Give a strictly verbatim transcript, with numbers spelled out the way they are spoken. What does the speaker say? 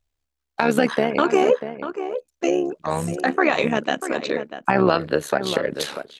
I was like, thanks. Okay, okay, thanks. Um, I forgot you had that sweatshirt. I love this sweatshirt.